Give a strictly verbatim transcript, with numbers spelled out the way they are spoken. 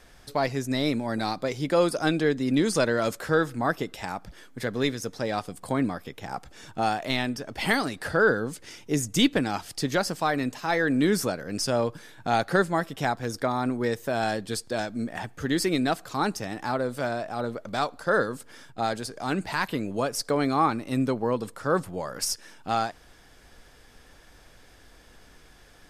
by his name or not, but he goes under the newsletter of Curve Market Cap, which I believe is a playoff of Coin Market Cap. Uh, and apparently Curve is deep enough to justify an entire newsletter. And so uh, Curve Market Cap has gone with uh, just uh, producing enough content out of uh, out of about Curve, uh, just unpacking what's going on in the world of Curve Wars. Uh,